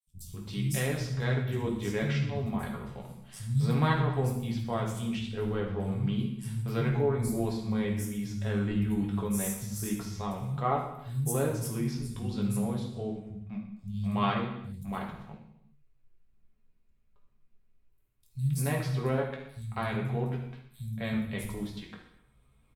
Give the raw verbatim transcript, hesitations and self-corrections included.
T S cardio-directional microphone. The microphone is five inches away from me. The recording was made with a Leute Connect six sound card. Let's listen to the noise of my microphone. Next track I recorded an acoustic.